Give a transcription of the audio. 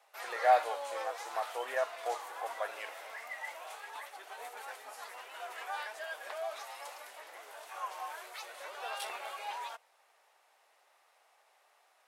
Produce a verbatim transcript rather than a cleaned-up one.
legado en la sumatoria por su compañero.